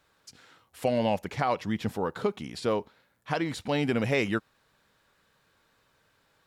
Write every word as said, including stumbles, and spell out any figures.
falling off the couch reaching for a cookie. So how do you explain to them, hey, you're